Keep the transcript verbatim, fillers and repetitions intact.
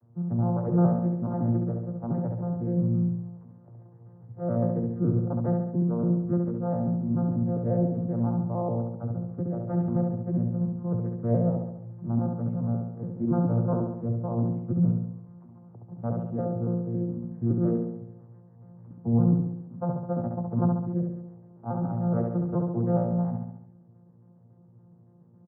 Und was dann gemacht wird, an einer Wechselgruppe oder